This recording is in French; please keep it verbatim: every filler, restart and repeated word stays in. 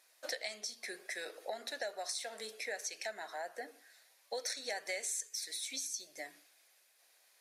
indique que, honteux d'avoir survécu à ses camarades, Othryadès se suicide.